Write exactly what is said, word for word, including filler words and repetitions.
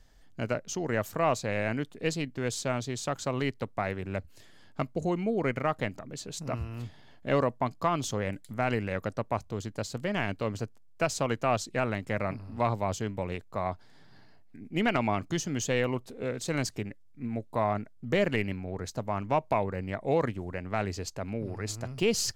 näitä suuria fraaseja, ja nyt esiintyessään siis Saksan liittopäiville hän puhui muurin rakentamisesta mm. Euroopan kansojen välille, joka tapahtuisi tässä Venäjän toimesta. Tässä oli taas jälleen kerran mm. vahvaa symboliikkaa. Nimenomaan kysymys ei ollut Zelenskin mukaan Berliinin muurista, vaan vapauden ja orjuuden välisestä muurista, mm-hmm.